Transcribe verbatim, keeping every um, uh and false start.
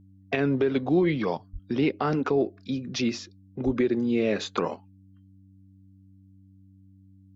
En Belgujo li ankaŭ iĝis guberniestro.